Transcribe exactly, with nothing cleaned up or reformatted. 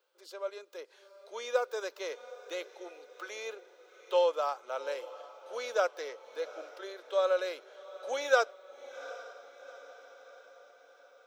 Dice valiente, cuídate de qué, de cumplir toda la ley. Cuídate de cumplir toda la ley. Cuídate.